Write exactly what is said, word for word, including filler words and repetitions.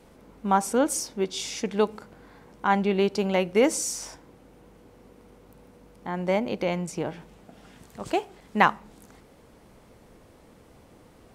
muscles which should look undulating like this, and then it ends here. Okay. Now,